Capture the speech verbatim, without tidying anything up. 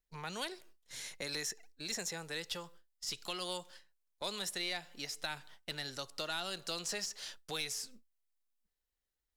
Manuel. Él es licenciado en Derecho, psicólogo con maestría y está en el doctorado. Entonces, pues